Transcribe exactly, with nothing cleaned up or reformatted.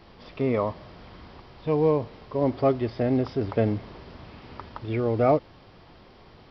scale. So we'll go and plug this in. This has been zeroed out.